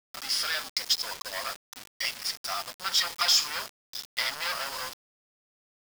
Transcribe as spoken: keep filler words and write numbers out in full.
diferente do que estou agora, é inevitável, mas eu acho eu, é meu,